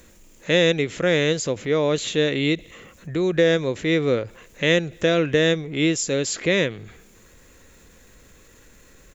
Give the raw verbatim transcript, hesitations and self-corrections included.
And if friends of yours share it, do them a favor and tell them it's a scam.